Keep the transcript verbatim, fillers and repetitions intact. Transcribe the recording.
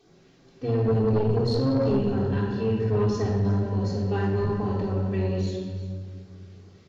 There will be also be an acute cross and one for survival for the operation.